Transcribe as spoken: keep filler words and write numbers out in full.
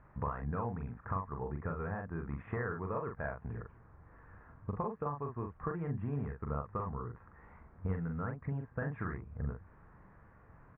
by no means comfortable because it had to be shared with other passengers. The post office was pretty ingenious about some routes. In the nineteenth century, in the